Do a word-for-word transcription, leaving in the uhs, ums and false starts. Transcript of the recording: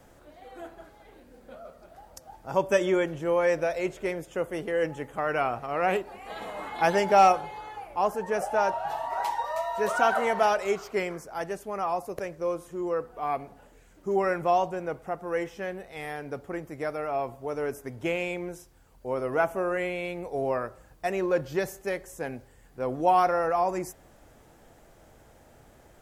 I hope that you enjoy the H Games trophy here in Jakarta, all right? I think uh, also just uh, just talking about H Games, I just want to also thank those who were um, who were involved in the preparation and the putting together of whether it's the games or the refereeing or any logistics and the water, all these